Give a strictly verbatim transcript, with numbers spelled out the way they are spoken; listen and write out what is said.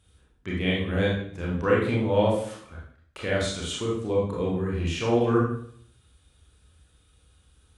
began Grant, then breaking off, I cast a swift look over his shoulder.